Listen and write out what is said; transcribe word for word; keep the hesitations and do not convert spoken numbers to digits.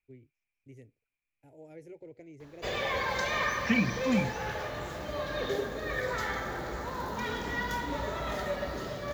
Uy, dicen. O a veces lo colocan y dicen gracias. Sí, uy.